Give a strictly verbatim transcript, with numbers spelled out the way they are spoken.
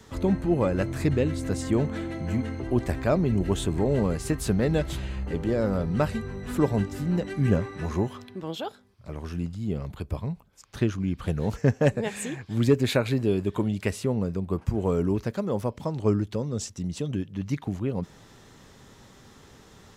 Partons pour la très belle station du Hautacam et nous recevons cette semaine eh bien, Marie-Florentine Hulin. Bonjour. Bonjour. Alors je l'ai dit en préparant, très joli prénom. Merci. Vous êtes chargée de, de communication donc, pour le Hautacam et on va prendre le temps dans cette émission de, de découvrir